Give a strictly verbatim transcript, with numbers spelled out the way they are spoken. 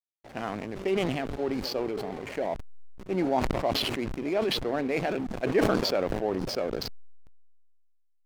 town, and if they didn't have forty sodas on the shelf, then you walk across the street to the other store, and they had a, a different set of forty sodas.